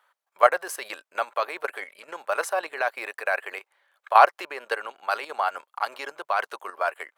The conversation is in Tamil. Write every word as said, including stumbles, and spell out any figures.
வடதிசையில் நம் பகைவர்கள் இன்னும் பலசாலிகளாக இருக்கிறார்களே. பார்த்திபேந்திரனும் மலையமானும் அங்கிருந்து பார்த்துக் கொள்வார்கள்.